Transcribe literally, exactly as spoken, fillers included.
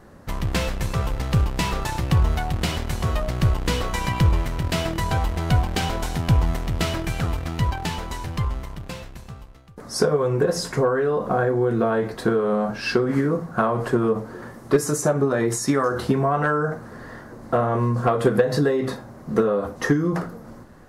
So in this tutorial I would like to show you how to disassemble a C R T monitor, um, how to ventilate the tube,